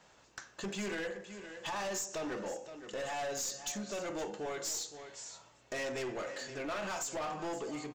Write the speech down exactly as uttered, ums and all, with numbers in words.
computer has Thunderbolt. It has two Thunderbolt ports, and they work. They're not hot swappable, but you can